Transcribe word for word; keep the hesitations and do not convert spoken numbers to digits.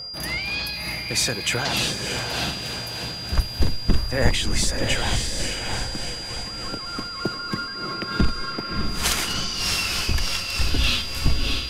They set a trap. They actually set a trap.